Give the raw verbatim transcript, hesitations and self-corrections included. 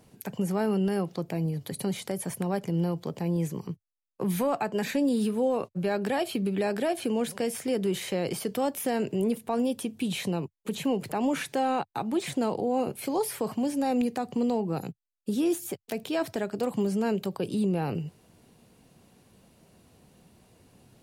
так называемый неоплатонизм. То есть он считается основателем неоплатонизма. В отношении его биографии, библиографии, можно сказать следующее. Ситуация не вполне типична. Почему? Потому что обычно о философах мы знаем не так много. Есть такие авторы, о которых мы знаем только имя.